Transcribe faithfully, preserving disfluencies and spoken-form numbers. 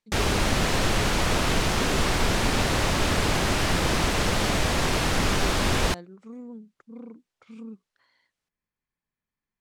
El ru, ru, ru.